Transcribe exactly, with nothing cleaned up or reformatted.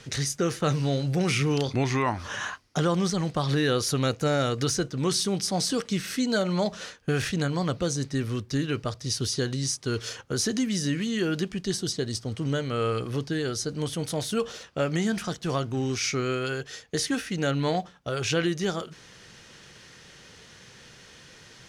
Christophe Hamon, bonjour. Bonjour. Alors nous allons parler euh, ce matin de cette motion de censure qui finalement euh, finalement n'a pas été votée. Le Parti socialiste euh, s'est divisé. Huit euh, députés socialistes ont tout de même euh, voté euh, cette motion de censure, euh, mais il y a une fracture à gauche. Euh, est-ce que finalement, euh, j'allais dire...